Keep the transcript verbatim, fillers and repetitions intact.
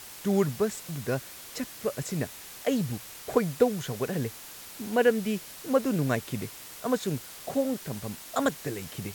Tour bus ꯑꯗꯨꯗ ꯆꯠꯄ ꯑꯁꯤꯅ ꯑꯩꯕꯨ ꯈꯣꯏꯗꯧ ꯁꯥꯎꯒꯠꯍꯜꯂꯦ ꯃꯔꯝꯗꯤ ꯃꯗꯨ ꯅꯨꯡꯉꯥꯏꯈꯤꯗꯦ ꯑꯃꯁꯨꯡ ꯈꯣꯡ ꯊꯝꯐꯝ ꯑꯃꯠꯇ ꯂꯩꯈꯤꯗꯦ꯫